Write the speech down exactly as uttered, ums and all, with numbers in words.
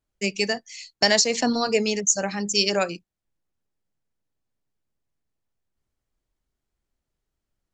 زي كده. فانا شايفه ان هو جميل الصراحه. انت ايه رايك؟